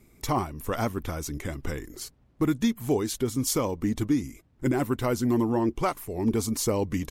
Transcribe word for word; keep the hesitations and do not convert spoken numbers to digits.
time for advertising campaigns. But a deep voice doesn't sell B two B, and advertising on the wrong platform doesn't sell B two B.